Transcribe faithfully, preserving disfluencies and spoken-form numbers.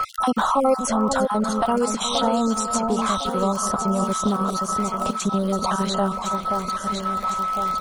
I'm hard sometimes, but I was ashamed to be happy while something was not, continually tired out.